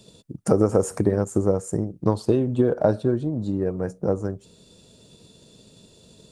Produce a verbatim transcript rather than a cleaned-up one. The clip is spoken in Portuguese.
Todas as crianças assim, não sei de- as de hoje em dia, mas das antigas.